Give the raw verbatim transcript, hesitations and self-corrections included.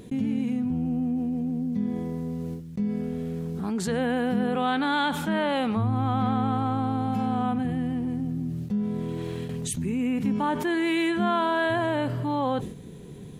αν ξέρω αναθεμάμαι, σπίτι πατρίδα έχω